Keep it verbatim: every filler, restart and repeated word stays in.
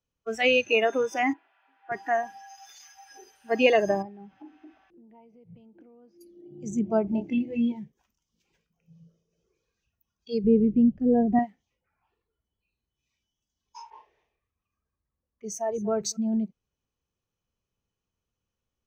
डोसा ये केड़ा डोसा है पट्टा वधिया लगदा है। गाइस ये पिंक रोज इसकी बर्ड निकली हुई है, ये बेबी पिंक कलर दा है, ये सारी बर्ड्स न्यू निकली।